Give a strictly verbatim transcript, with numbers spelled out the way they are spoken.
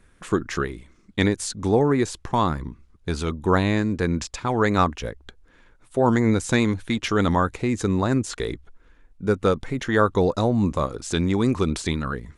Fruit tree, in its glorious prime, is a grand and towering object, forming the same feature in a Marquesan landscape that the patriarchal elm does in New England scenery.